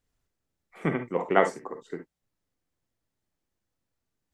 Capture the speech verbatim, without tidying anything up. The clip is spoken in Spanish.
Los clásicos, sí.